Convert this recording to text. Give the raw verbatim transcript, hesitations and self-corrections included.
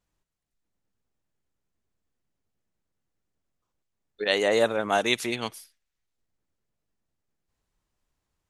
Voy allá y el Real Madrid, fijo.